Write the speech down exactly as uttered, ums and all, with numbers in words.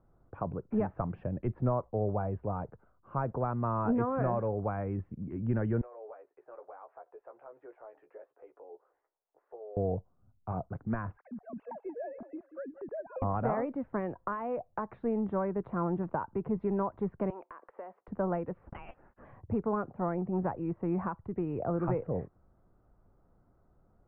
public consumption. Yep. It's not always like high glamour. No. It's not always, you know, you're not always, it's not a wow factor. Sometimes you're trying to dress people for uh, like mass harder. Very different. I actually enjoy the challenge of that because you're not just getting access to the latest thing. People aren't throwing things at you, so you have to be a little Hustle. bit